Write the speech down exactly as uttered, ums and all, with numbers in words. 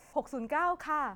หกศูนย์เก้าค่ะ